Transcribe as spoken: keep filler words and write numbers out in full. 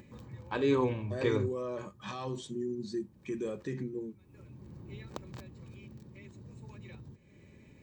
عليهم كده. ايوه هاوس ميوزك كده، تكنو.